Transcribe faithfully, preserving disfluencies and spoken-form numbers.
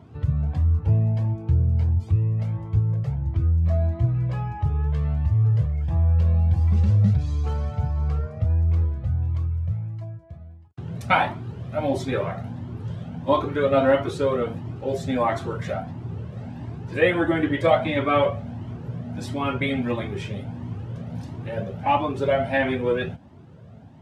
Hi, I'm Old Sneelock. Welcome to another episode of Old Sneelock's Workshop. Today we're going to be talking about the Swan beam drilling machine and the problems that I'm having with it